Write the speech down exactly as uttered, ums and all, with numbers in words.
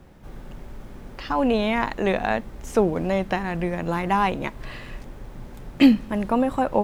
เท่านี้เหลือศูนย์ในแต่ละเดือนรายได้อย่างเงี้ย มันก็ไม่ค่อยโอ